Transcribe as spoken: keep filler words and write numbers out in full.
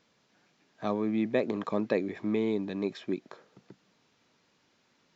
I will be back in contact with may in the next week